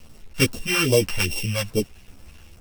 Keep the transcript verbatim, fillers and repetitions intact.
Secure location of the